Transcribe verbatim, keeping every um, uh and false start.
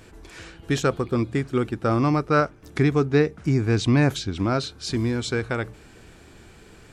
Πίσω από τον τίτλο και τα ονόματα κρύβονται οι δεσμεύσεις μας, σημείωσε χαρακτηριστικά.